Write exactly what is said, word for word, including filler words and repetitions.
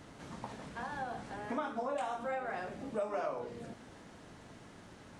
Oh, uh, come on, pull it out. Row row. Row row.